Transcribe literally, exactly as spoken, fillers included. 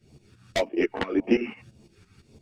of equality